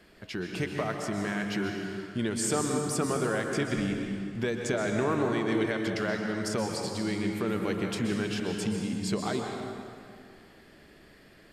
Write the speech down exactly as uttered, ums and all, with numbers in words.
or a kickboxing match or, you know, some, some other activity that uh, normally they would have to drag themselves to doing in front of like a two-dimensional T V. So I